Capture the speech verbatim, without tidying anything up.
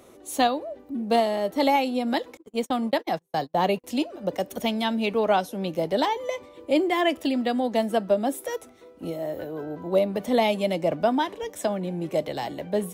ሰው በተለያየ መልክ የሰውን ደም ያፈሳል ዳይሬክትሊ በቀጥተኛም ሄዶ ራሱ የሚገድል አለ ኢንዳይሬክትሊም ደግሞ ገንዘብ በመስጠት ወይም በተለያየ ነገር በማድረግ ሰውን የሚገድል አለ